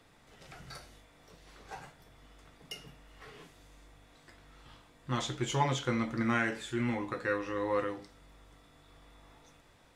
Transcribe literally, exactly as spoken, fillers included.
Наша печеночка напоминает свиную, как я уже говорил.